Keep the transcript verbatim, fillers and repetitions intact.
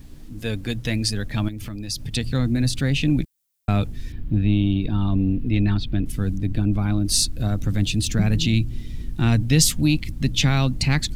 the good things that are coming from this particular administration. We talked about the um, the announcement for the gun violence uh, prevention strategy. Uh, this week, the child tax